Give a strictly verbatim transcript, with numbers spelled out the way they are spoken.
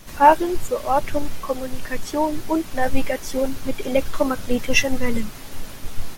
Verfahren zur Ortung, Kommunikation und Navigation mit elektromagnetischen Wellen.